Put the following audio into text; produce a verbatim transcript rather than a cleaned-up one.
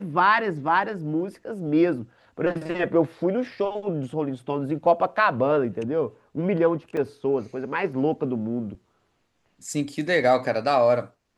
várias, várias músicas mesmo. Por exemplo, eu fui no show dos Rolling Stones em Copacabana, entendeu? Um milhão de pessoas, coisa mais louca do mundo. Sim, que legal, cara, da hora.